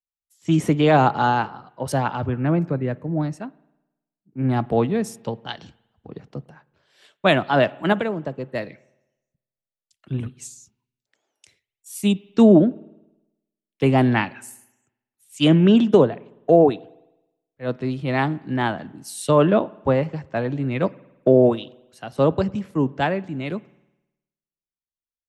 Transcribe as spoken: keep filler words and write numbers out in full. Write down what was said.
Si se llega a, o sea, a abrir una eventualidad como esa, mi apoyo es total. Apoyo es total. Bueno, a ver, una pregunta que te haré, Luis. Si tú te ganaras cien mil dólares hoy, pero te dijeran, nada, Luis, solo puedes gastar el dinero hoy. O sea, solo puedes disfrutar el dinero